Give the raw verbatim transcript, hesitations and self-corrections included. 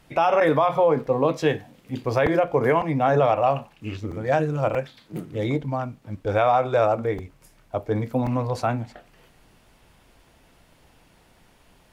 guitarra y el bajo, el troloche, y pues ahí vi el acordeón y nadie lo agarraba. Y pues ya yo lo agarré. Y ahí, man, empecé a darle, a darle y aprendí como unos dos años.